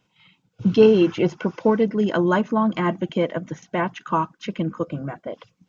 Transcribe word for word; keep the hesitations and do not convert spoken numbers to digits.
Gage is purportedly a lifelong advocate of the spatchcock chicken cooking method.